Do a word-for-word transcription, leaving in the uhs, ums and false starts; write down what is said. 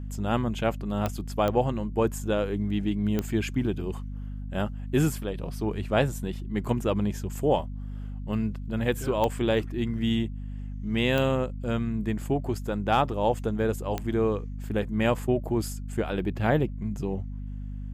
Nationalmannschaft und dann hast du zwei Wochen und beutest da irgendwie wegen mir vier Spiele durch. Ja, ist es vielleicht auch so, ich weiß es nicht, mir kommt es aber nicht so vor. Und dann hättest ja. du auch vielleicht irgendwie mehr ähm, den Fokus dann da drauf, dann wäre das auch wieder vielleicht mehr Fokus für alle Beteiligten so.